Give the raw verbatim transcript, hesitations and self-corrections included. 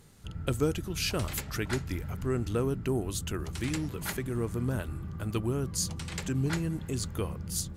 A vertical shaft triggered the upper and lower doors to reveal the figure of a man and the words, "Dominion is God's."